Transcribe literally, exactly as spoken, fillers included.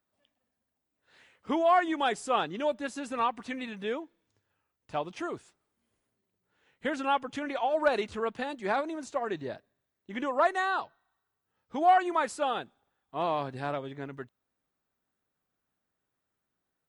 Who are you, my son? You know what this is an opportunity to do? Tell the truth. Here's an opportunity already to repent. You haven't even started yet. You can do it right now. Who are you, my son? Oh, Dad, I was going to pretend.